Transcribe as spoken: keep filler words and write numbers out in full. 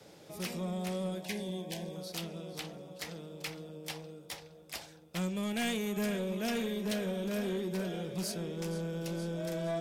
خاکی بسر اما نیده لیده لیده حسین